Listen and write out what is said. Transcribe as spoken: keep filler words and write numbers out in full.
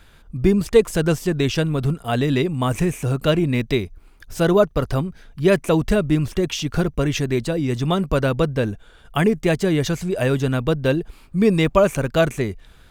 BIMSTEC सदस्य देशांमधून आलेले माझे सहकारी नेते, सर्वात प्रथम या चौथ्या बिमस्टेक शिखर परिषदेच्या यजमानपदाबद्दल आणि त्याच्या यशस्वी आयोजनाबद्दल मी नेपाळ सरकारचे